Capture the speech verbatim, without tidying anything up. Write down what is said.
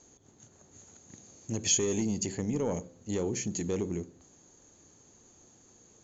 напиши алине тихомирова я очень тебя люблю